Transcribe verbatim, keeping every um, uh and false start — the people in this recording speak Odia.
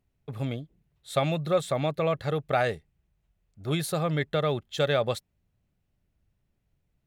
ବେଳାଭୂମି ସମୁଦ୍ର ସମତଳଠାରୁ ପ୍ରାଏ ଦୁଇଶହ ମିଟର ଉଚ୍ଚରେ ଅବସ୍ଥିତ ।